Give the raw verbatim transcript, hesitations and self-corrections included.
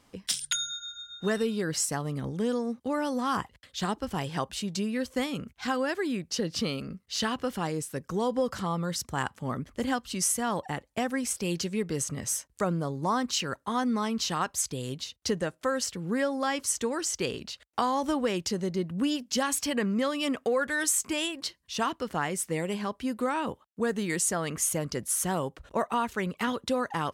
Whether you're selling a little or a lot, Shopify helps you do your thing, however you cha-ching. Shopify is the global commerce platform that helps you sell at every stage of your business. From the launch your online shop stage to the first real-life store stage, all the way to the did we just hit a million orders stage. Shopify's there to help you grow. Whether you're selling scented soap or offering outdoor